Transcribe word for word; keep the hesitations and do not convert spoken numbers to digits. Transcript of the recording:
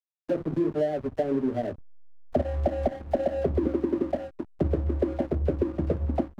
Just a beautiful hour of time to be had.